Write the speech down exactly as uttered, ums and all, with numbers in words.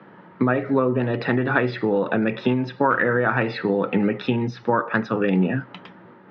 Mike Logan attended high school at McKeesport Area High School in McKeesport, Pennsylvania.